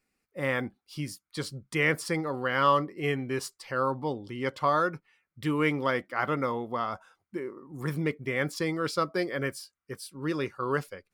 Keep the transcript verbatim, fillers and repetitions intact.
and he's just dancing around in this terrible leotard, doing like, I don't know, uh, rhythmic dancing or something. And it's, it's really horrific.